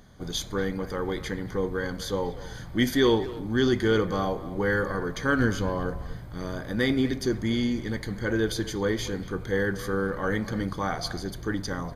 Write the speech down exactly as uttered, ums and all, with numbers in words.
with the spring with our weight training program. So we feel really good about where our returners are, uh, and they needed to be in a competitive situation prepared for our incoming class because it's pretty talented.